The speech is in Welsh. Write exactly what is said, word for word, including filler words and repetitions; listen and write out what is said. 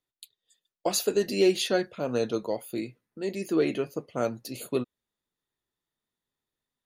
Os fyddi di eisiau paned o goffi, wnei di ddweud wrth y plant i chwilio.